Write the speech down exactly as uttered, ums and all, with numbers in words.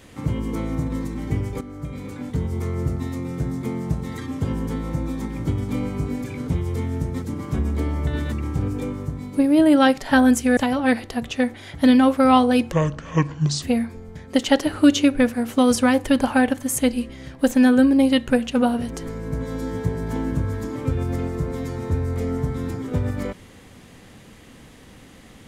We really liked Helen's Euro-style architecture and an overall laid-back atmosphere. The Chattahoochee River flows right through the heart of the city with an illuminated bridge above it.